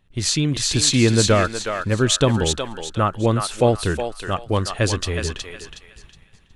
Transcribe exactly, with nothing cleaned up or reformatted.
He seemed to see in the dark, never stumbled, not once faltered, not once hesitated.